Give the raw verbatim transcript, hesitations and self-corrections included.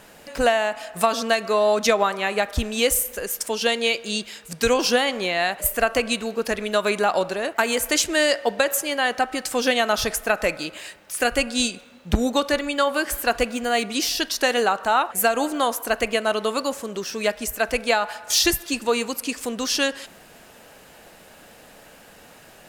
ważnego działania, jakim jest stworzenie i wdrożenie strategii długoterminowej dla Odry, a jesteśmy obecnie na etapie tworzenia naszych strategii. Strategii długoterminowych, strategii na najbliższe cztery lata, zarówno strategia Narodowego Funduszu, jak i strategia wszystkich wojewódzkich funduszy